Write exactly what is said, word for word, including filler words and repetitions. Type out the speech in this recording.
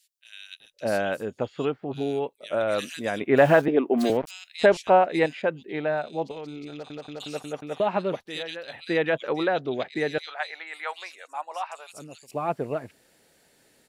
آآ تصرفه آآ يعني إلى هذه الأمور، سيبقى ينشد إلى وضعه ال ال ال ال ال ملاحظة واحتياجا احتياجات أولاده واحتياجاته العائلية اليومية. مع ملاحظة أن استطلاعات الرأي